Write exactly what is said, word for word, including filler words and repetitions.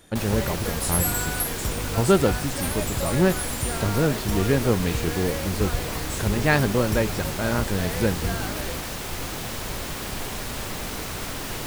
完全会搞不懂差异是什么。投射者自己会不知道，因为讲真的，其实有些人根本没学过映射图啊，可能现在很多人在讲，但是他可能也不是很清楚。